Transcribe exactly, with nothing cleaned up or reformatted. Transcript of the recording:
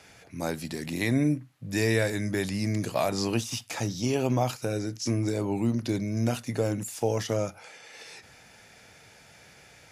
mal wieder gehen, der ja in Berlin gerade so richtig Karriere macht. Da sitzen sehr berühmte Nachtigallenforscher.